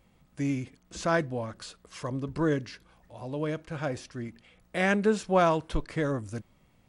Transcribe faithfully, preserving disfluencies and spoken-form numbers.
the sidewalks from the bridge all the way up to High Street, and as well took care of the